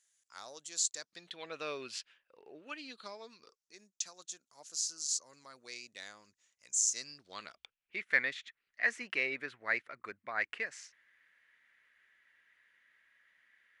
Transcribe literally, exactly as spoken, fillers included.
I'll just step into one of those, uh, what do you call 'em, intelligent offices on my way down and send one up. He finished as he gave his wife a goodbye kiss.